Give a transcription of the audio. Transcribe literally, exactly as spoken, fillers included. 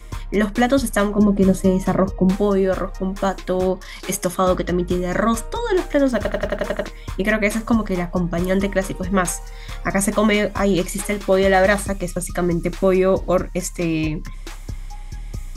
Los platos están como que, no sé, es arroz con pollo, arroz con pato, estofado que también tiene arroz, todos los platos acá, acá, acá, acá. Y creo que eso es como que el acompañante clásico. Es más, acá se come, ahí existe el pollo a la brasa, que es básicamente pollo, or, este...